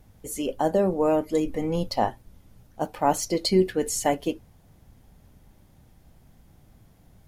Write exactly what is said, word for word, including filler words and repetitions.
is the otherworldly Benita, a prostitute with psychic